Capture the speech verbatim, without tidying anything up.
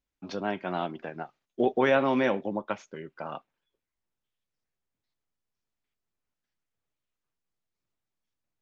んじゃないかな、みたいな。お、親の目をごまかすというか、